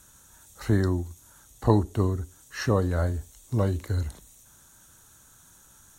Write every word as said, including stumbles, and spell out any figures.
rhyw, powdwr, sioeau, Loegr.